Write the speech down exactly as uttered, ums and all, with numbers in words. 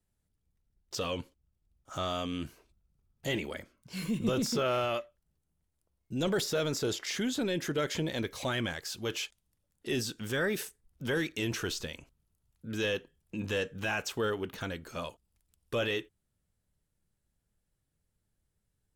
So, um, anyway, let's, uh, number seven says choose an introduction and a climax, which is very, very interesting that, that that's where it would kind of go. But it,